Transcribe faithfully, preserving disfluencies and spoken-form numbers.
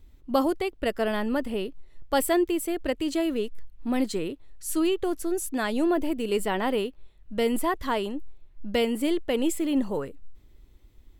बहुतेक प्रकरणांमध्ये, पसंतीचे प्रतिजैविक म्हणजे सुई टोचून स्नायूमध्ये दिले जाणारे बेन्झाथाइन बेन्झिलपेनिसिलिन होय.